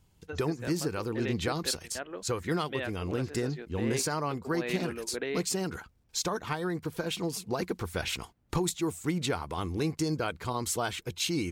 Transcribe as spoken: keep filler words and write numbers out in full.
Don't visit other leading job sites. So if you're not looking on LinkedIn, you'll miss out on great candidates like Sandra. Start hiring professionals like a professional. Post your free job on linkedin dot com slash achieve